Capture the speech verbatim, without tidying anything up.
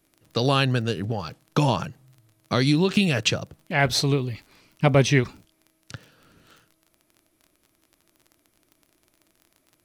the lineman that you want, gone. Are you looking at Chubb? Absolutely. How about you?